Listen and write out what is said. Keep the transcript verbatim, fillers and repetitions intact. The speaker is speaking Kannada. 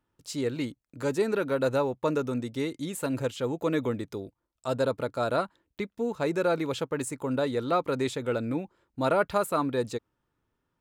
ಕೊಚ್ಚಿಯಲ್ಲಿ ಗಜೇಂದ್ರಗಢದ ಒಪ್ಪಂದದೊಂದಿಗೆ ಈ ಸಂಘರ್ಷವು ಕೊನೆಗೊಂಡಿತು, ಅದರ ಪ್ರಕಾರ, ಟಿಪ್ಪು ಹೈದರಾಲಿ ವಶಪಡಿಸಿಕೊಂಡ ಎಲ್ಲಾ ಪ್ರದೇಶಗಳನ್ನು ಮರಾಠಾ ಸಾಮ್ರಾಜ್ಯಕ್ಕೆ